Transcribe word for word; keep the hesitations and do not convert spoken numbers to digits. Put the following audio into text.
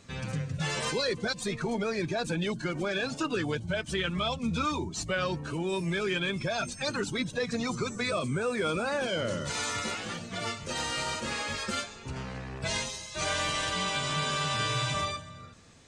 Play Pepsi Cool Million Cats and you could win instantly with Pepsi and Mountain Dew. Spell Cool Million in caps. Enter sweepstakes and you could be a millionaire.